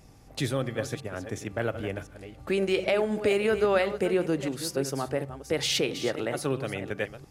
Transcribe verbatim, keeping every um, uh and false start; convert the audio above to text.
Ci sono diverse piante, sì, bella piena. Quindi è un periodo, è il periodo giusto, insomma, per, per sceglierle. Assolutamente.